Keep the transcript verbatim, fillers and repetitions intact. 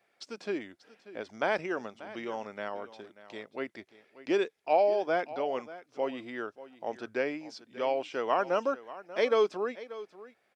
the two, as Matt Heermans will be on an hour or two. Can't wait to get it all that going for you here on today's Y'all Show. Our number, eight oh three,